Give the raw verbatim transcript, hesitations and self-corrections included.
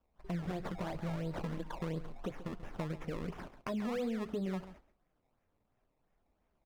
And here today we need to record different qualities. I'm hearing you